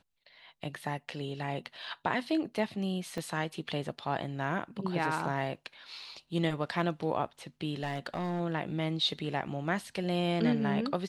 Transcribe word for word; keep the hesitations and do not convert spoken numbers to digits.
Exactly. Like, but I think definitely society plays a part in that because it's Yeah. like, you know, we're kind of brought up to be like, oh, like men should be like more masculine and like Mm-hmm.